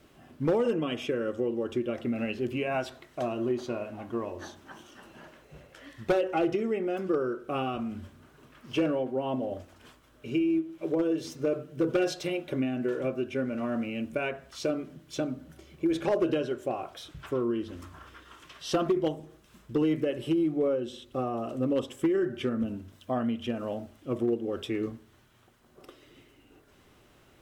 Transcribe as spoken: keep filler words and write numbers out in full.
More than my share of World War Two documentaries, if you ask uh, Lisa and the girls. But I do remember um, General Rommel. He was the, the best tank commander of the German army. In fact, some some he was called the Desert Fox for a reason. Some people believe that he was uh, the most feared German army general of World War Two.